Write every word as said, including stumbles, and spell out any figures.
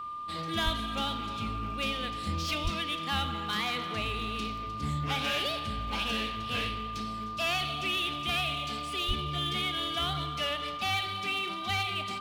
Love from you will surely come my way. Hey, hey, hey.